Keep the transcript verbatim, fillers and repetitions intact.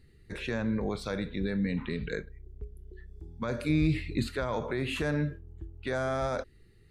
Action वो सारी चीज़ें मेंटेन रहती। बाकी इसका ऑपरेशन क्या